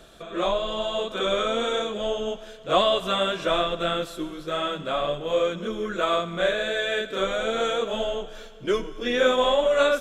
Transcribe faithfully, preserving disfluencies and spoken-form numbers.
Planterons dans un jardin, sous un arbre, nous la mettrons, nous prierons la